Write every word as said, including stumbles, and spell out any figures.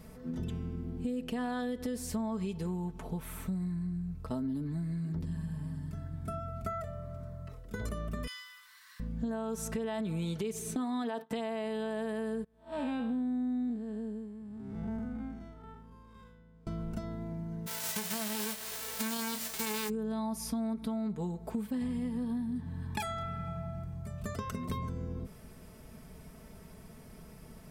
écarte son rideau profond comme le monde. Lorsque la nuit descend, la terre hurlant son tombeau couvert.